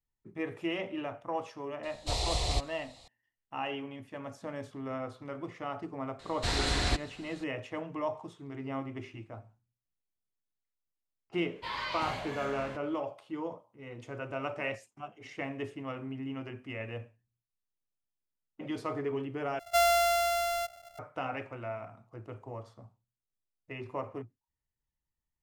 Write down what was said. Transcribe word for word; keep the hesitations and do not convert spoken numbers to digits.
perché l'approccio è- l'approccio non è hai un'infiammazione sul, sul nervo sciatico, ma l'approccio della medicina cinese è c'è un blocco sul meridiano di vescica che parte dal- dall'occhio, eh, cioè da- dalla testa e scende fino al millino del piede. Quindi io so che devo liberare, trattare quella- quel percorso e il corpo.